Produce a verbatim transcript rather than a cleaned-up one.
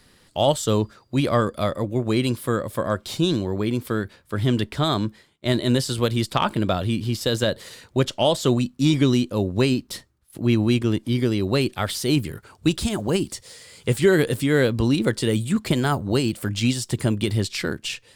Also, we are, are we're waiting for for our King. We're waiting for for him to come, and and this is what he's talking about. He he says that which also we eagerly await. We eagerly eagerly await our Savior. We can't wait. If you're if you're a believer today, you cannot wait for Jesus to come get his church.